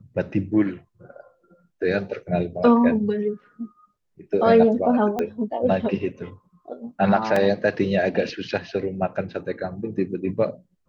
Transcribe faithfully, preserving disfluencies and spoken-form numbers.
batibul. Itu yang terkenal banget oh, kan. Belum. Itu oh, enak banget itu. Nagih itu. Anak oh. saya yang tadinya agak susah suruh makan sate kambing, tiba-tiba